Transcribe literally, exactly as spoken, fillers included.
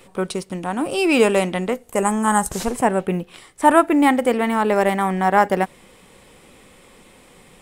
Upload చేస్తుంటాను. ఈ వీడియోలో ఏంటంటే తెలంగాణ స్పెషల్ సర్వపిండి. సర్వపిండి అంటే తెలియని వాళ్ళు ఎవరైనా ఉన్నారా? తెల